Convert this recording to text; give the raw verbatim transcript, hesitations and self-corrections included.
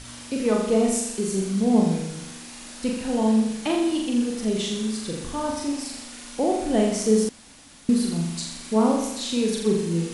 If your guest is in mourning, decline any invitations to parties or places you want whilst she is with you.